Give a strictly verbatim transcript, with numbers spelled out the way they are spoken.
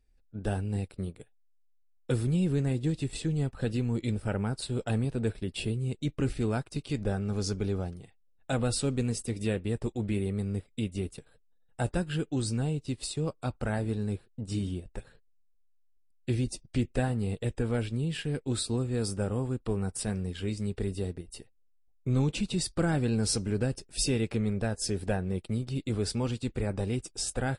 Данная книга. В ней вы найдете всю необходимую информацию о методах лечения и профилактики данного заболевания, об особенностях диабета у беременных и детях, а также узнаете все о правильных диетах. Ведь питание – это важнейшее условие здоровой полноценной жизни при диабете. Научитесь правильно соблюдать все рекомендации в данной книге, и вы сможете преодолеть страх